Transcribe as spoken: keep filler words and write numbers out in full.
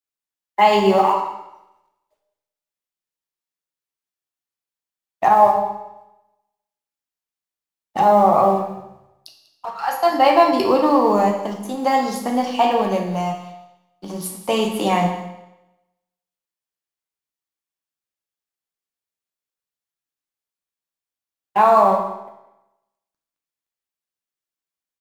ايوه. اه اه اه. هو اصلا دايما بيقولوا التلاتين ده السن الحلو لل... للستات يعني. اه